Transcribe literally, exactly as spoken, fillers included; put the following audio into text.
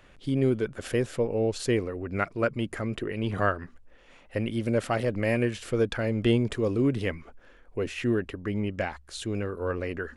He knew that the faithful old sailor would not let me come to any harm, and even if I had managed for the time being to elude him, was sure to bring me back sooner or later.